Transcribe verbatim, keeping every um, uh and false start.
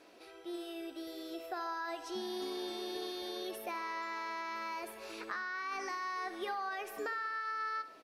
Beautiful Jesus, I love your smile.